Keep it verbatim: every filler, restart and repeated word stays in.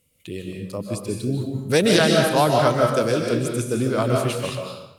stehen. Und da bist ja du, wenn ich einen fragen kann auf der Welt, dann ist das der liebe Arno Fischbach.